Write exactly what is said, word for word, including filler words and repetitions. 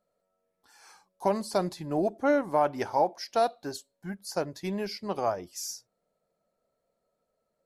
Konstantinopel war die Hauptstadt des Byzantinischen Reichs.